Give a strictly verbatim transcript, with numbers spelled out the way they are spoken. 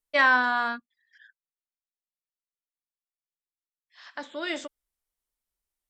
呀，啊，所以说。